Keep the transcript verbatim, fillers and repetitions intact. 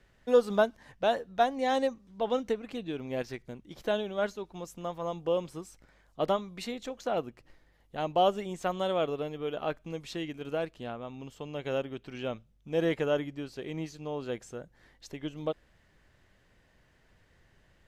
olsun ben ben ben yani babanı tebrik ediyorum gerçekten. İki tane üniversite okumasından falan bağımsız. Adam bir şeye çok sadık. Yani bazı insanlar vardır hani böyle aklına bir şey gelir der ki ya ben bunu sonuna kadar götüreceğim. Nereye kadar gidiyorsa en iyisi ne olacaksa. İşte gözüm